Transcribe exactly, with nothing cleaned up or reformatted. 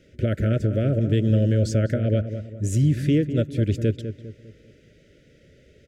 Plakate waren wegen Naomi Osaka, aber sie fehlt natürlich der